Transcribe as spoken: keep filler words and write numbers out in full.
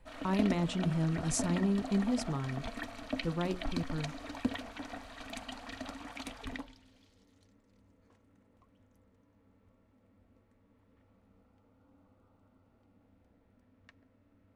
I imagine him assigning in his mind the right paper.